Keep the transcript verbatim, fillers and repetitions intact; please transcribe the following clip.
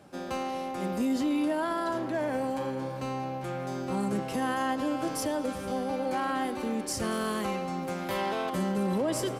And here's a young girl on the kind of a telephone line through time, and the voice of